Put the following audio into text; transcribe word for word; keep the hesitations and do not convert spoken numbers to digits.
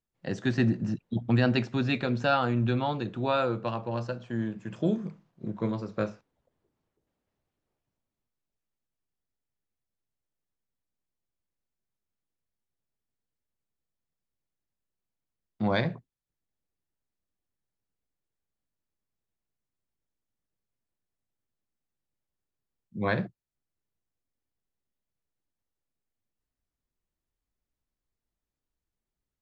Est-ce que c'est, on vient de t'exposer comme ça une demande et toi, euh, par rapport à ça, tu, tu trouves? Ou comment ça se passe? Ouais. Ouais.